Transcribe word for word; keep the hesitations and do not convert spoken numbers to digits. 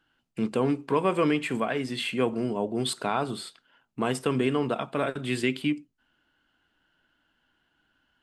Então, provavelmente vai existir algum, alguns casos, mas também não dá para dizer que